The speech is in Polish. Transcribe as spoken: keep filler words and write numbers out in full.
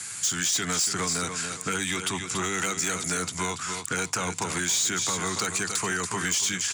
Oczywiście na stronę YouTube Radia Wnet, bo ta opowieść, Paweł, tak jak twoje opowieści